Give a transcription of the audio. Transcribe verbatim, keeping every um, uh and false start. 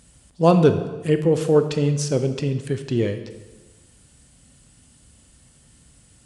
London, April fourteenth, seventeen fifty-eight.